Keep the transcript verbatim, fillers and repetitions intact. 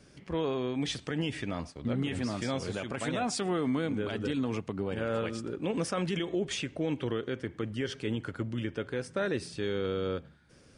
Про, мы сейчас про нефинансовую, да? Не финансовую, да. Про понятно. Финансовую мы да, отдельно да. уже поговорим. А, ну, на самом деле, общие контуры этой поддержки, они как и были, так и остались.